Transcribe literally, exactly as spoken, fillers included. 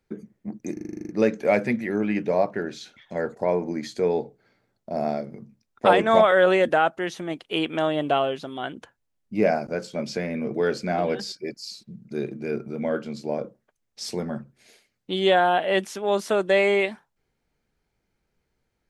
like, I think the early adopters are probably still, uh, probably I know pro early adopters who make eight million dollars a month. Yeah, that's what I'm saying. Whereas now yeah. it's, it's the, the, the margin's a lot slimmer. Yeah, it's well, so they,